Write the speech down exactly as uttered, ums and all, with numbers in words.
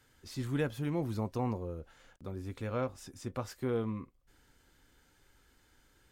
Si je voulais absolument vous entendre dans Les Éclaireurs, c'est, c'est parce que